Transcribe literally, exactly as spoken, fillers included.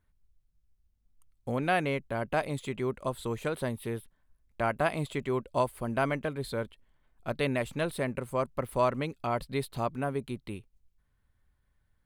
ਉਨ੍ਹਾਂ ਨੇ Tata institute of social sciences, Tata institute of fundamental research ਅਤੇ national centre for performing arts ਦੀ ਸਥਾਪਨਾ ਵੀ ਕੀਤੀ।